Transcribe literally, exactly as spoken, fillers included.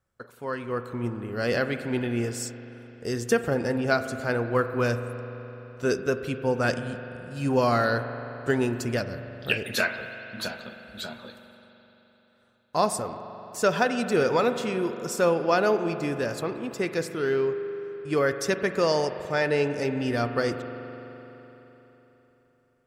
work for your community, right? Every community is is different, and you have to kind of work with the the people that y- you are bringing together. Right? Yeah, exactly, exactly, exactly. Awesome. So how do you do it? Why don't you? So why don't we do this? Why don't you take us through your typical planning a meetup, right?